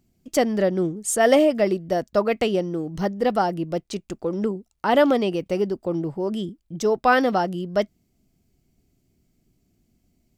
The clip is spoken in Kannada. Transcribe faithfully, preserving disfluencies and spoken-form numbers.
ಜಯಚಂದ್ರನು ಸಲಹೆಗಳಿದ್ದ ತೊಗಟೆಯನ್ನು ಭದ್ರವಾಗಿ ಬಚ್ಚಿಟ್ಟುಕೊಂಡು ಅರಮನೆಗೆ ತೆಗೆದುಕೊಂಡು ಹೋಗಿ ಜೋಪಾನವಾಗಿ ಬಚ್ಚಿಟ್ಟನು.